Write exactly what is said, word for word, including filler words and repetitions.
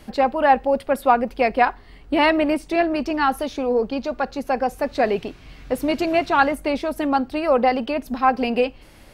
Jaipur airport पर स्वागत किया गया। यह मिनिस्ट्रियल मीटिंग आज से शुरू होगी जो पच्चीस अगस्त तक चलेगी। इस मीटिंग में चालीस देशों से मंत्री और डेलीगेट्स भाग लेंगे।